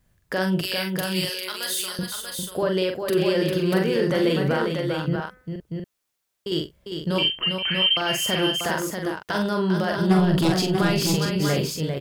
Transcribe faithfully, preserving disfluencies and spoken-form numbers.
ꯀꯪꯒꯦꯜ ꯑꯃꯁꯨꯡ ꯀꯣꯂꯦꯕ ꯇꯨꯔꯦꯜꯒꯤ ꯃꯔꯤꯜꯗ ꯂꯩꯕ ꯅꯣꯛꯄ ꯁꯔꯨꯛꯇ ꯑꯉꯝꯕ ꯅꯨꯡꯒꯤ ꯆꯤꯡꯃꯥꯏꯁꯤꯡ ꯂꯩ꯫